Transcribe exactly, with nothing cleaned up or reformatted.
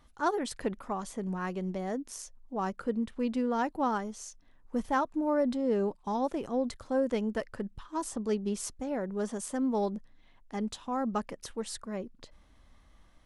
Others could cross in wagon beds. Why couldn't we do likewise? Without more ado, all the old clothing that could possibly be spared was assembled, and tar buckets were scraped.